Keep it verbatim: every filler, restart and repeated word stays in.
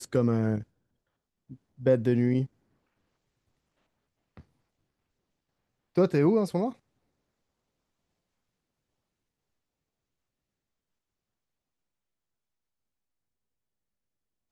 C'est comme un bête de nuit. Toi, t'es où en ce moment?